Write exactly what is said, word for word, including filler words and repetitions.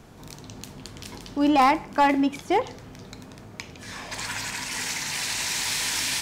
We'll add curd mixture.